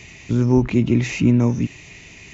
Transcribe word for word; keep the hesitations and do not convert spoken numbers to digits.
звуки дельфинов